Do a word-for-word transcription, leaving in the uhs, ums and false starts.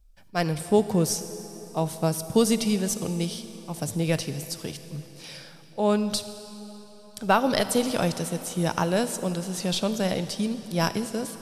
meinen Fokus auf was Positives und nicht auf was Negatives zu richten. Und warum erzähle ich euch das jetzt hier alles? Und es ist ja schon sehr intim. Ja, ist es.